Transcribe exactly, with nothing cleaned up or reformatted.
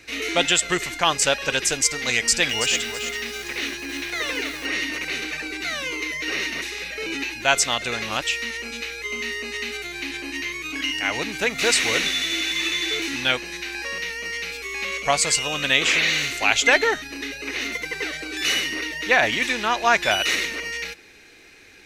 but just proof of concept that it's instantly extinguished. That's not doing much. I wouldn't think this would. Nope. Process of elimination... Flash Dagger? Yeah, you do not like that.